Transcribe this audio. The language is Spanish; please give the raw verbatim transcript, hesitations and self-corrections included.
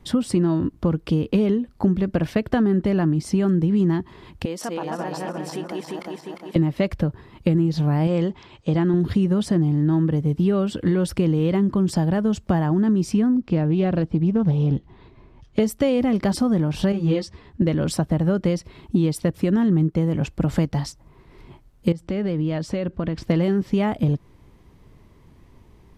Jesús, sino porque Él cumple perfectamente la misión divina que esa palabra significa. En efecto, en Israel eran ungidos en el nombre de Dios los que le eran consagrados para una misión que había recibido de Él. Este era el caso de los reyes, de los sacerdotes y excepcionalmente de los profetas. Este debía ser por excelencia el